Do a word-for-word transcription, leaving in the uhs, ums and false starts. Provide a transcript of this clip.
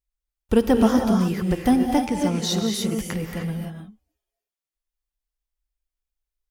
Проте багато моїх питань так і залишилося відкритими.